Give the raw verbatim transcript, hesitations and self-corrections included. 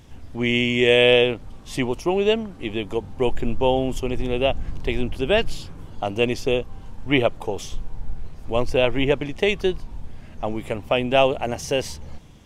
We uh, see what's wrong with them. If they've got broken bones or anything like that, take them to the vets, and then it's a rehab course. Once they are rehabilitated, and we can find out and assess